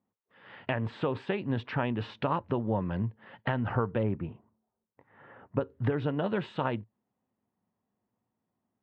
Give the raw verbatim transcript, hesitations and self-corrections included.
And so Satan is trying to stop the woman and her baby. But there's another side